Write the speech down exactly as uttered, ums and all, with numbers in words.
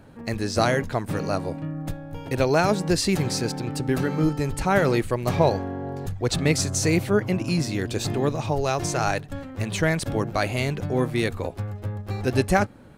and desired comfort level. It allows the seating system to be removed entirely from the hull, which makes it safer and easier to store the hull outside and transport by hand or vehicle. The detachable